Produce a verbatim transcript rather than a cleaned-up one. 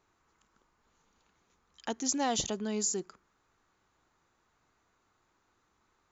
а ты знаешь родной язык